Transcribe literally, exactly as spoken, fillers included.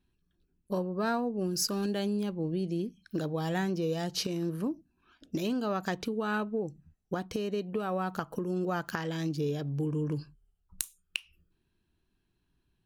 Obubaawo bunsondannya bubiri nga bwa langi eya kyenvu naye nga wakati waabwo wateereddwawo akakulungu aka langi eya bbululu.